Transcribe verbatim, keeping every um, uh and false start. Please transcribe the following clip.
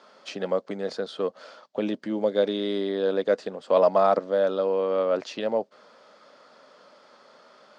cinema, quindi nel senso quelli più magari legati, non so, alla Marvel o al cinema.